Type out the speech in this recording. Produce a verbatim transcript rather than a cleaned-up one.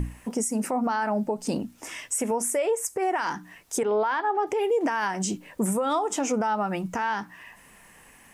que se informaram um pouquinho. Se você esperar que lá na maternidade vão te ajudar a amamentar,